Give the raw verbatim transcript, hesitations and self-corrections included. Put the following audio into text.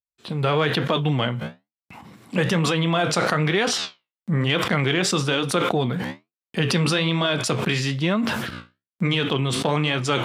Давайте подумаем. Этим занимается Конгресс? Нет, Конгресс создает законы. Этим занимается президент? Нет, он исполняет законы.